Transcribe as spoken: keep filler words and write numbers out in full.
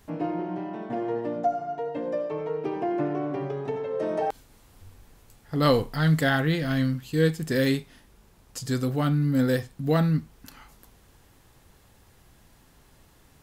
Hello, I'm Gary. I'm here today to do the one minute one